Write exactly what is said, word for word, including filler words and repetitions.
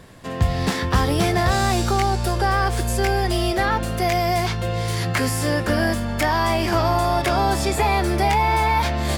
ありえないことが普通になってくすぐったいほど自然で